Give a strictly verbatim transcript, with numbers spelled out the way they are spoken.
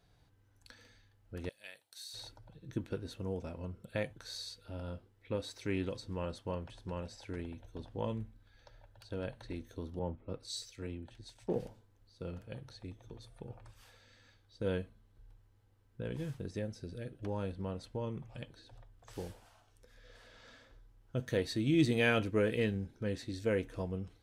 We get x, you could put this one or that one, x uh, plus three lots of minus one, which is minus three equals one. So x equals one plus three, which is four. So x equals four. So there we go, there's the answers. X, y is minus one, x is four. Okay, so using algebra in MOSI is very common.